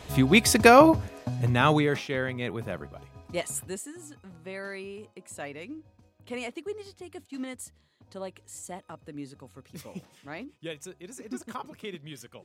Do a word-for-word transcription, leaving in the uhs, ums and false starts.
a few weeks ago, and now we are sharing it with everybody. Yes, this is very exciting. Kenny, I think we need to take a few minutes to like set up the musical for people, right? Yeah, it's a, it is it is a complicated musical.